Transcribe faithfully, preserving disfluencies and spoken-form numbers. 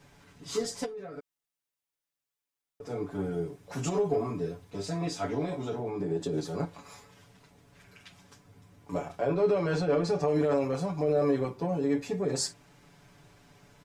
시스템이라든 어떤 그 구조로 보면 돼요. 생리작용의 구조로 보면 돼요. 외적에서는. 엔도덤에서 여기서 덤이라는 것은 뭐냐면 이것도 이게 피부에